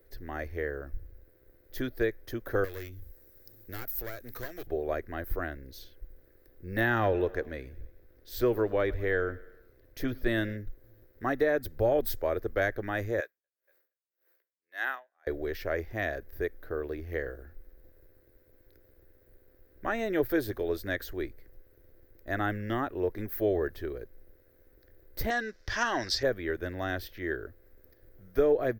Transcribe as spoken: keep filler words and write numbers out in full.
to my hair. Too thick, too curly, not flat and combable like my friends. Now look at me. Silver white hair, too thin, my dad's bald spot at the back of my head. Now I wish I had thick curly hair. My annual physical is next week, and I'm not looking forward to it. Ten pounds heavier than last year, though I've